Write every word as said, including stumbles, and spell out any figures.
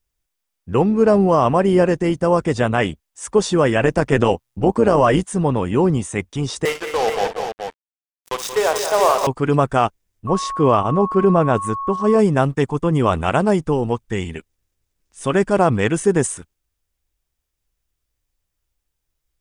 ロングランはあまりやれていたわけじゃない。少しはやれたけど、僕らはいつものように接近していると思う。そして明日はあの車か、もしくはあの車がずっと速いなんてことにはならないと思っている。それからメルセデス。